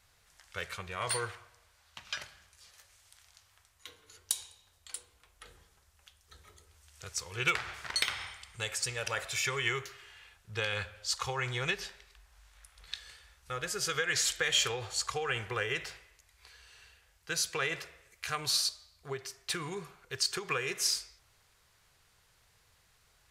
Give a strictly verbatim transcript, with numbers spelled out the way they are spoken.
bei Kandelaber. That's all you do. Next thing I'd like to show you, the scoring unit. Now this is a very special scoring blade. This blade comes with two, it's two blades.